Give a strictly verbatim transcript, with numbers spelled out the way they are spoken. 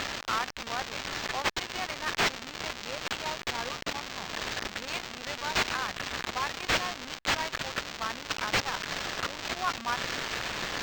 ᱟᱨ ᱱᱚᱣᱟ ᱫᱚ ᱚᱥᱴᱨᱮᱞᱤᱭᱟ ᱨᱮᱱᱟᱜ ᱥᱤᱰᱱᱤ ᱨᱮ ᱜᱮᱞ ᱮᱭᱟᱭ ᱪᱟᱹᱞᱩ ᱠᱷᱚᱱ ᱦᱚᱸ ᱰᱷᱮᱨ ᱜᱤᱨᱟᱹᱵᱟᱥ ᱟᱨ ᱵᱟᱨᱜᱮᱥᱟᱭ ᱢᱤᱫᱥᱟᱭ ᱠᱳᱴᱤ ᱵᱟᱹᱱᱤᱡᱽ ᱟᱠᱷᱲᱟ ᱩᱱᱠᱩᱣᱟᱜ ᱢᱟᱨᱠᱮᱴ